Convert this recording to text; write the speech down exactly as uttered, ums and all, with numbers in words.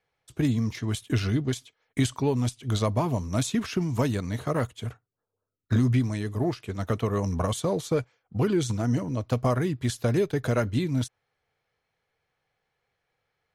восприимчивость, живость и склонность к забавам, носившим военный характер. Любимые игрушки, на которые он бросался, были знамена, топоры, пистолеты, карабины,